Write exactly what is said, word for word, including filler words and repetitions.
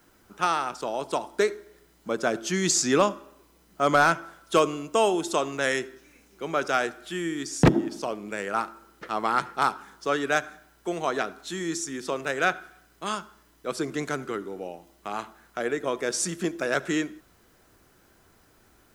他所作的咪就係諸事咯，係咪啊？盡都順利，咁咪就係諸事順利啦，係嘛啊？所以咧，公學人諸事順利咧啊，有聖經根據嘅喎，嚇係呢個嘅詩篇第一篇。